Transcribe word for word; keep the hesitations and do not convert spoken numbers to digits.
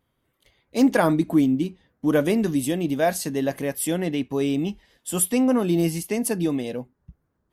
Entrambi, quindi, pur avendo visioni diverse della creazione dei poemi, sostengono l'inesistenza di Omero.